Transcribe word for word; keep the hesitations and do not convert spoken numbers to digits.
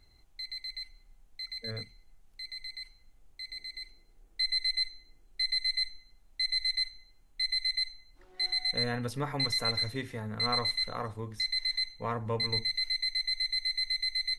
تمام. آه، يعني بسمعهم بس على خفيف، يعني انا اعرف اعرف ويجز واعرف بابلو.